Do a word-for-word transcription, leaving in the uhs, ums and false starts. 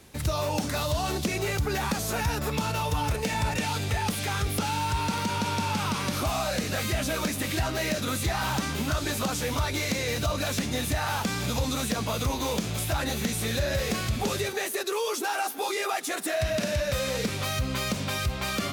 Кто у колонки не пляшет, мановар не орет без конца. Ой, да где же вы, стеклянные друзья? Нам без вашей магии долго жить нельзя. Двум друзьям подругу станет веселей. Будем вместе дружно распугивать чертей.